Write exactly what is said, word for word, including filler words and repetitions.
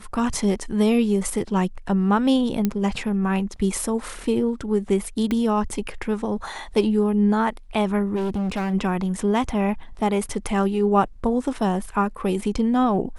got it. There you sit like a mummy and let your mind be so filled with this idiotic drivel that you're not ever reading John Jardine's letter that is to tell you what both of us are crazy to know.